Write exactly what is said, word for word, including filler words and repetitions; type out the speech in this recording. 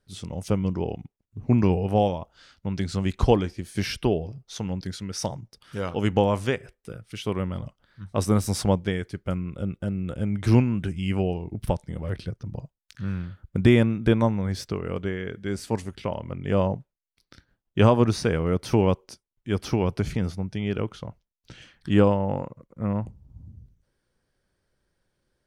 så om femhundra år, hundra år vara någonting som vi kollektivt förstår som någonting som är sant. Yeah. Och vi bara vet det. Förstår du vad jag menar? Mm. Alltså det är nästan som att det är typ en, en, en, en grund i vår uppfattning av verkligheten bara. Mm. Men det är, en, det är en annan historia och det, det är svårt att förklara. Men jag, jag hör vad du säger och jag tror att, jag tror att det finns någonting i det också. Jag, ja.